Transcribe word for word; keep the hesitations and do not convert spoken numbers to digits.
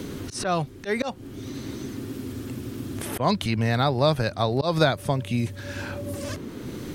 So, there you go. Funky, man. I love it. I love that funky